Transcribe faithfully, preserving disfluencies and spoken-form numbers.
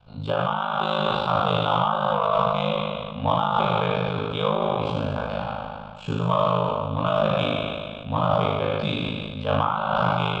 জামাতের সাথে নামাজ পড়া থেকে মুনাফিকদের কেউ পিছনে থাকে না। শুধুমাত্র মুনাফিক মুনাফিক ব্যক্তি জামাত থেকে